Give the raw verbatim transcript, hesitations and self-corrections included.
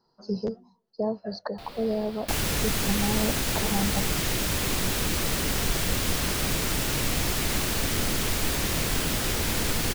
gihe byavuzwe ko yaba atwite nawe akarambagiza